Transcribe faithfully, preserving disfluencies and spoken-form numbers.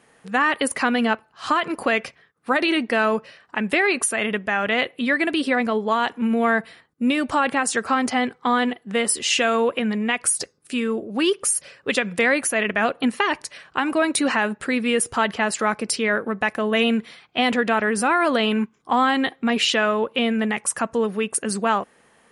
That is coming up hot and quick, ready to go. I'm very excited about it. You're going to be hearing a lot more new podcaster content on this show in the next few weeks, which I'm very excited about. In fact, I'm going to have previous podcast Rocketeer Rebecca Lane and her daughter Zara Lane on my show in the next couple of weeks as well.